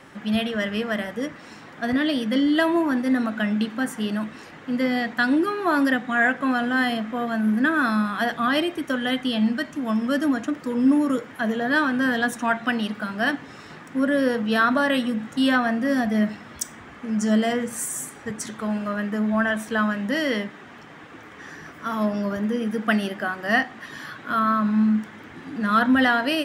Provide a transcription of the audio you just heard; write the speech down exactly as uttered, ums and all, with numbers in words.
பின்னாடி வரவே வராது. அதனால் இதெல்லாமும் வந்து நம்ம கண்டிப்பாக செய்யணும். இந்த தங்கம் வாங்குகிற பழக்கமெல்லாம் எப்போ வந்ததுன்னா அது ஆயிரத்தி தொள்ளாயிரத்தி எண்பத்தி ஒன்பது மற்றும் தொண்ணூறு அதில் தான் வந்து அதெல்லாம் ஸ்டார்ட் பண்ணியிருக்காங்க. ஒரு வியாபார யுக்தியாக வந்து அது ஜுவல்லர்ஸ் வச்சுருக்கவங்க வந்து ஓனர்ஸ்லாம் வந்து அவங்க வந்து இது பண்ணியிருக்காங்க. நார்மலாகவே